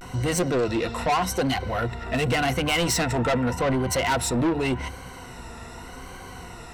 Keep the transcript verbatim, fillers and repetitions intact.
visibility across the network. And again, I think any central government authority would say absolutely.